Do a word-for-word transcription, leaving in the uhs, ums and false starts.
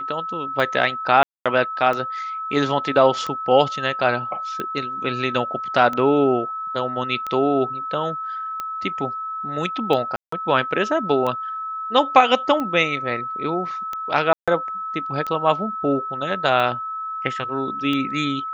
Então tu vai estar em casa, trabalhar em casa, eles vão te dar o suporte, né, cara? Eles, eles lhe dão um computador, dão um monitor, então, tipo, muito bom, cara, muito bom. A empresa é boa. Não paga tão bem, velho. Eu, a galera, tipo, reclamava um pouco, né, da questão do, de, de